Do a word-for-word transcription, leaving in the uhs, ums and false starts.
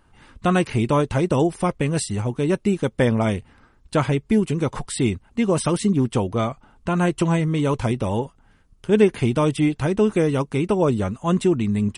但係期待睇到發病嘅時候嘅一啲嘅病例，就係標準嘅曲線。呢個首先要做噶，但係仲係未有睇到。佢哋期待住睇到嘅有幾多個人按照年齡